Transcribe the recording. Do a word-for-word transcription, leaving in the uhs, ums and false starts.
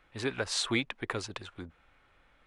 Is it less sweet because it is with